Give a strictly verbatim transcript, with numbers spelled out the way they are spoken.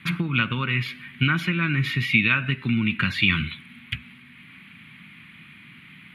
los pobladores nace la necesidad de comunicación.